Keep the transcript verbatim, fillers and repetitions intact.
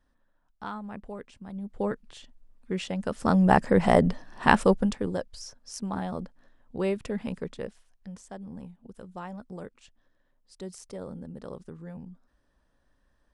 Ah, my porch, my new porch. Grushenka flung back her head, half opened her lips, smiled, waved her handkerchief, and suddenly, with a violent lurch, stood still in the middle of the room.